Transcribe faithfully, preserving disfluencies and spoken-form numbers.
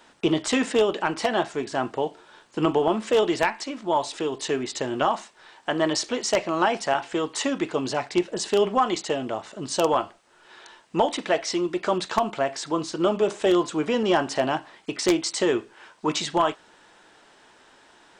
In a two-field antenna, for example, the number one field is active whilst field two is turned off, and then a split second later field two becomes active as field one is turned off, and so on. Multiplexing becomes complex once the number of fields within the antenna exceeds two, which is why